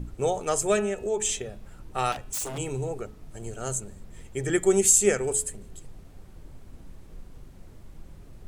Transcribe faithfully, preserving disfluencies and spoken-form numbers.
Но название общее, а семей много, они разные. И далеко не все родственники.